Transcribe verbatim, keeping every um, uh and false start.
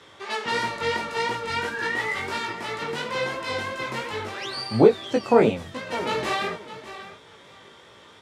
Whip the cream.